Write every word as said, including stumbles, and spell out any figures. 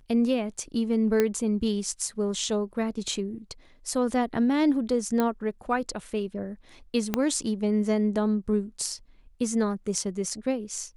And yet, even birds and beasts will show gratitude, so that a man who does not requite a favor is worse even than dumb brutes. Is not this a disgrace?